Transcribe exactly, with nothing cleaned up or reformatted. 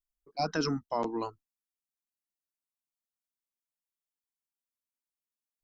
Rugat és un poble.